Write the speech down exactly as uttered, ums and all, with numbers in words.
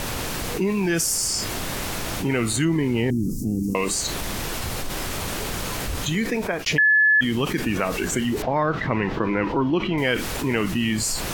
in this, you know, zooming in almost, do you think that changes how you look at these objects, that you are coming from them, or looking at, you know, these